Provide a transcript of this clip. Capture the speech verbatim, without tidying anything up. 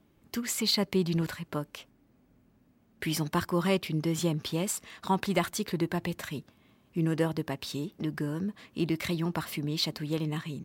tous échappés d'une autre époque. Puis on parcourait une deuxième pièce remplie d'articles de papeterie. Une odeur de papier, de gomme et de crayons parfumés chatouillait les narines.